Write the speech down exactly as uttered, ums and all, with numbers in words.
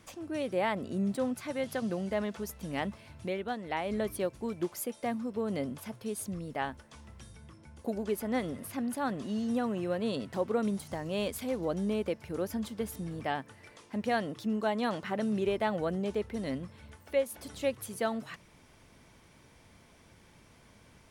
친구에 대한 인종차별적 농담을 포스팅한 멜번 라일러 지역구 녹색당 후보는 사퇴했습니다. 고국에서는 삼선 이인영 의원이 더불어민주당의 새 원내대표로 선출됐습니다. 한편 김관영 바른미래당 원내대표는 패스트트랙 지정